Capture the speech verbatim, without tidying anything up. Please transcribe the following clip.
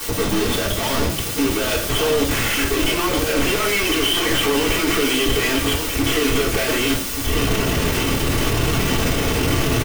The V S S R is that, so, you know, at the young age of six, we're looking for the advanced kids at that age.